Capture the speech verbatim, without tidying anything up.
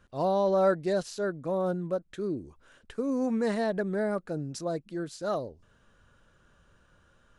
All our guests are gone but two, two mad Americans like yourself.